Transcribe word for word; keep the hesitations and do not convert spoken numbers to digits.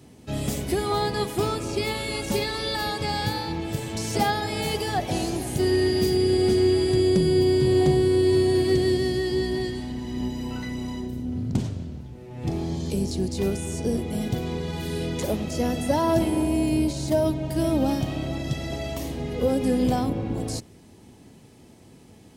一九九四年，庄稼早已收割完，我的老母亲。